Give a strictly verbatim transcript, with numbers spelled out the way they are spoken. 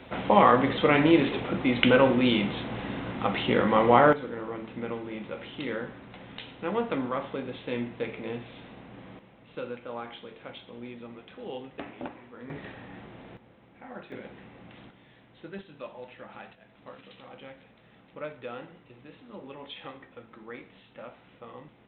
far, because what I need is to put these metal leads up here. My wires are going to run to metal leads up here, and I want them roughly the same thickness so that they'll actually touch the leads on the tool that they need to bring power to it. So this is the ultra high-tech part of the project. What I've done is this is a little chunk of great stuff foam